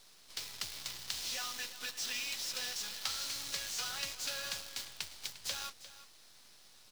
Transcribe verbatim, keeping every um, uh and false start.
Ja, mit Betriebsräten an der Seite.